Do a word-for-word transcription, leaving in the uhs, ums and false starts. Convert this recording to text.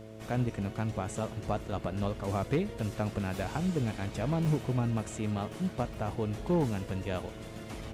akan dikenakan pasal empat ratus delapan puluh K U H P tentang penadahan dengan ancaman hukuman maksimal empat tahun kurungan penjara.